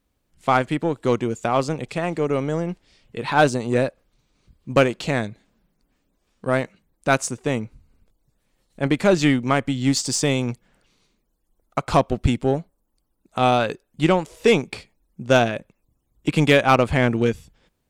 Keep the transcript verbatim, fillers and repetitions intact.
five people, go to a thousand. It can go to a million. It hasn't yet, but it can, right? That's the thing. And because you might be used to seeing a couple people, uh, you don't think that it can get out of hand with